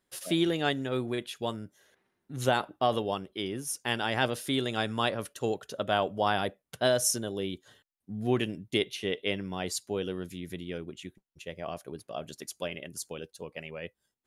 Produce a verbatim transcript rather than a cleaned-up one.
feeling I know which one that other one is, and I have a feeling I might have talked about why I personally wouldn't ditch it in my spoiler review video, which you can check out afterwards, but I'll just explain it in the spoiler talk anyway.